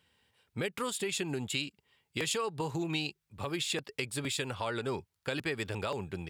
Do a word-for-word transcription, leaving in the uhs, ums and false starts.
Metro station నుంచి యశోభహూమి భవిష్యత్ exhibition హాళ్లను కలిపే విధంగా ఉంటుంది.